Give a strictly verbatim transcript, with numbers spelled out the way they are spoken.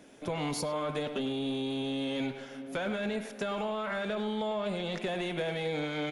كنتم صادقين. فمن افترى على الله الكذب من